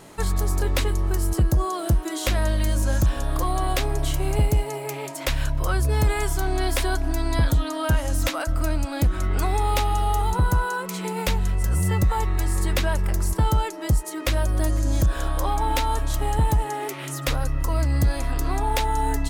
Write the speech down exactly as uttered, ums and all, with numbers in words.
Что стучит по стеклу, обещали закончить. Поздний рейс унесет меня, желая спокойной ночи. Засыпать без тебя, как вставать без тебя, так не очень. Спокойной ночи.